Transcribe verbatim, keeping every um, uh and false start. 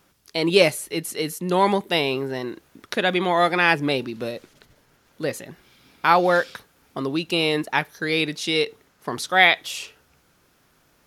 And yes, it's it's normal things. And could I be more organized? Maybe. But listen, I work on the weekends. I've created shit from scratch.